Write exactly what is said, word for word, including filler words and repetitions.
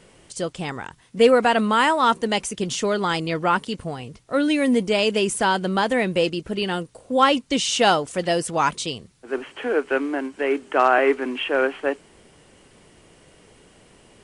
Still camera. They were about a mile off the Mexican shoreline near Rocky Point. Earlier in the day, they saw the mother and baby putting on quite the show for those watching. There was two of them, and they dive and show us that